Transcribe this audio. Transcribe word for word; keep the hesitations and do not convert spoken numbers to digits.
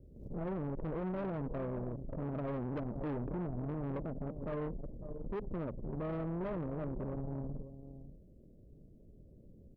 แล้วคุณอุ้มได้ลองไปทำอะไรอย่างอื่นที่หนังนั่นหรือเปล่าครับไปฟิตเนสเดินเล่นอะไรอย่างเงี้ย